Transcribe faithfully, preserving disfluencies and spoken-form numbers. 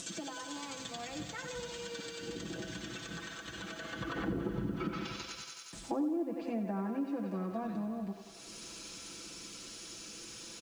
Ce la hand for a और ये देखिए दानिश और बाबा दोनों